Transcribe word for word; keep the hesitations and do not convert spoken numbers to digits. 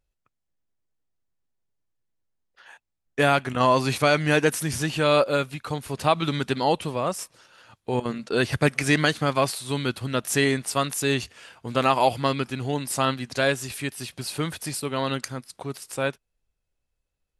Ja, genau. Also ich war mir halt jetzt nicht sicher, äh, wie komfortabel du mit dem Auto warst. Und äh, ich habe halt gesehen, manchmal warst du so mit hundertzehn, zwanzig und danach auch mal mit den hohen Zahlen wie dreißig, vierzig bis fünfzig sogar mal eine ganz kurze Zeit.